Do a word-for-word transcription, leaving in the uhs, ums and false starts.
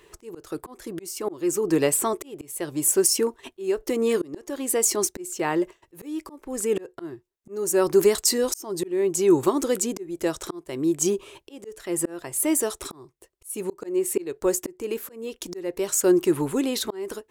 votre contribution au réseau de la santé et des services sociaux et obtenir une autorisation spéciale, veuillez composer le un. Nos heures d'ouverture sont du lundi au vendredi de huit heures trente à midi et de treize heures à seize heures trente. Si vous connaissez le poste téléphonique de la personne que vous voulez joindre,